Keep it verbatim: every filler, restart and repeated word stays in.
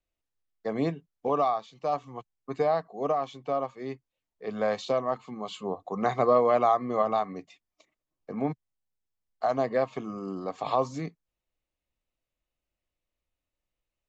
جميل. قرعة عشان تعرف المشروع بتاعك، وقرعة عشان تعرف ايه اللي هيشتغل معاك في المشروع. كنا احنا بقى ولا عمي ولا عمتي. المهم، انا جا في ال- في حظي.